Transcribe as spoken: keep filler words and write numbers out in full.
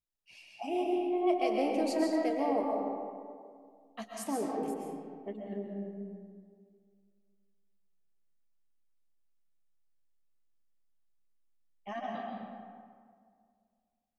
へえ、え、勉強しなくても、あ、したんですね。うんうん。あ